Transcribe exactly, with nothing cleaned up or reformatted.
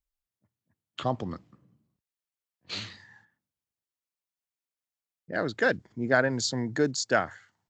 Compliment. Yeah, it was good. You got into some good stuff.